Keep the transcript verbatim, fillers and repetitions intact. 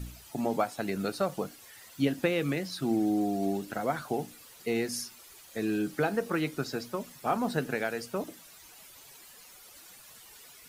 cómo va saliendo el software. Y el P M, su trabajo es, el plan de proyecto es esto, vamos a entregar esto,